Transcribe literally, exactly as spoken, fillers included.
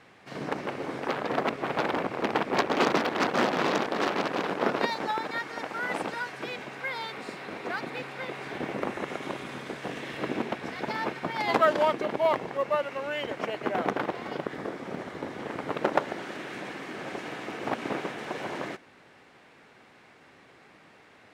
Walk the park, go by the marina, check it out.